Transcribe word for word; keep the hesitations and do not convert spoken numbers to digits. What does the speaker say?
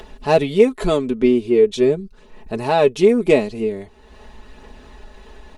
How do you come to be here, Jim? And how'd you get here?